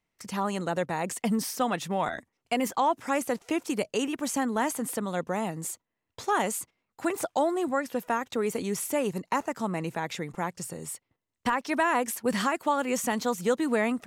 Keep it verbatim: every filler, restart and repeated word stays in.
Italian leather bags, and so much more. And is all priced at fifty to eighty percent less than similar brands. Plus, Quince only works with factories that use safe and ethical manufacturing practices. Pack your bags with high-quality essentials you'll be wearing